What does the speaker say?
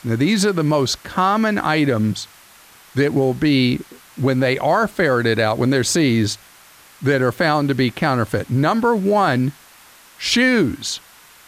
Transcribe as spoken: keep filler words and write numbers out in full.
Now, these are the most common items that will be, when they are ferreted out, when they're seized, that are found to be counterfeit. Number one, shoes.